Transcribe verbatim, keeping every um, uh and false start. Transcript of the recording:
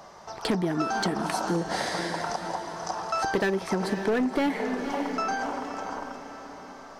che abbiamo già visto. Aspettate che siamo sul ponte.